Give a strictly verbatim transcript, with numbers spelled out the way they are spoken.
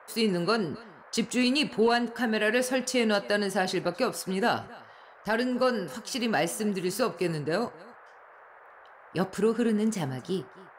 수 있는 건 집주인이 보안 카메라를 설치해 놨다는 사실밖에 없습니다. 다른 건 확실히 말씀드릴 수 없겠는데요. 옆으로 흐르는 자막이